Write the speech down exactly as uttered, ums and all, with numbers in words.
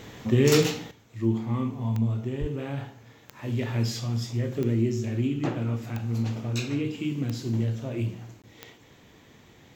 روحم آماده و یه حساسیت و یه ضریبی برای فهم مطالبه. یکی مسئولیت ها اینه.